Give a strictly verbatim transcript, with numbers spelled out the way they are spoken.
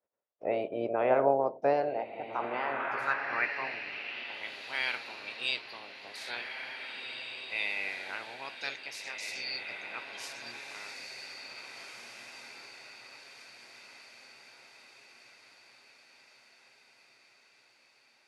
Y, y no hay algún hotel, es que también, tú sabes que voy con, con mi mujer, con mi hijito, entonces, eh, algún hotel que sea así, que tenga piscina.